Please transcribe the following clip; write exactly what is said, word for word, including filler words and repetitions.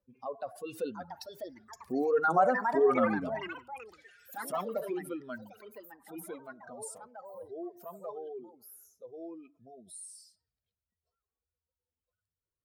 out of fulfillment. Purnamada Purnamidam. From the fulfillment, fulfillment comes from the whole. From the whole, the whole moves.